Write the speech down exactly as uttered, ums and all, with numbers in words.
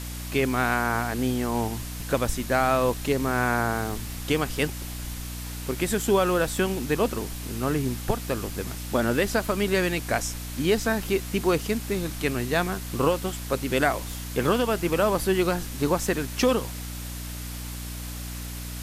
quema niños capacitados, quema, quema gente. Porque esa es su valoración del otro, no les importan los demás. Bueno, de esa familia viene Kast. Y ese tipo de gente es el que nos llama rotos patipelados. El roto patipelado pasó llegó a, llegó a ser el choro.